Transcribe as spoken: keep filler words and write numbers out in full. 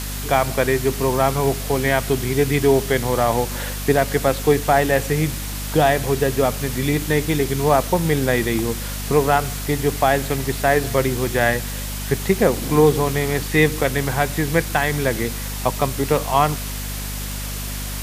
काम करे, जो प्रोग्राम है वो खोलें आप तो धीरे धीरे ओपन हो रहा हो, फिर आपके पास कोई फाइल ऐसे ही गायब हो जाए जो आपने डिलीट नहीं की लेकिन वो आपको मिल नहीं रही हो, प्रोग्राम्स की जो फाइल्स उनकी साइज़ बड़ी हो जाए, फिर ठीक है क्लोज़ होने में, सेव करने में, हर चीज़ में टाइम लगे और कंप्यूटर ऑन